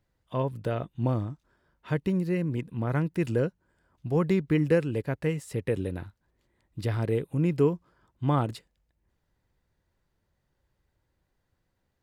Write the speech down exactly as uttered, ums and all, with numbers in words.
of the ᱢᱟ ᱦᱟᱹᱴᱤᱧᱨᱮ ᱢᱤᱫ ᱢᱟᱨᱟᱝ ᱛᱤᱨᱞᱟᱹ ᱵᱚᱰᱤ ᱵᱤᱞᱰᱟᱨ ᱞᱮᱠᱟᱛᱮᱭ ᱥᱮᱴᱮᱨ ᱞᱮᱱᱟ, ᱡᱟᱦᱟᱸᱨᱮ ᱩᱱᱤ ᱫᱚ ᱢᱟᱨᱡᱽ